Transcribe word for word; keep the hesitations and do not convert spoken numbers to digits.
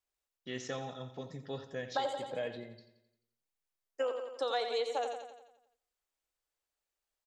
E esse é um, é um ponto importante Mas aqui pra gente. tu, tu vai ver essas